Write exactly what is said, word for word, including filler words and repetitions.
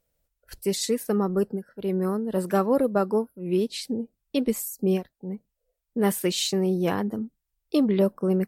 В тиши самобытных времен разговоры богов вечны и бессмертны, насыщенный ядом и блеклыми